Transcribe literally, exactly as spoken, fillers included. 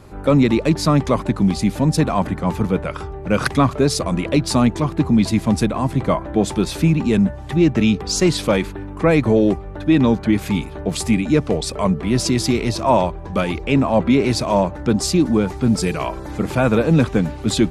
kan jy die Uitsaai-Klagtekommissie van Suid-Afrika verwittig. Rig klagtes aan die Uitsaai-Klagtekommissie van Suid-Afrika, posbus vier een twee drie ses vyf, Craig Hall twee nul twee vier, of stuur die e-pos aan b c c s a by n a b s a punt co punt z a. Vir verdere inligting besoek